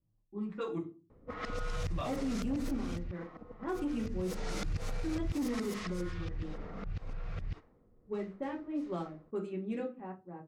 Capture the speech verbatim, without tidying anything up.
उंच उठ As you use the monitor, I'll give you voice to let you know which mode you're in. When sampling blood for the ImmunoCAP rapid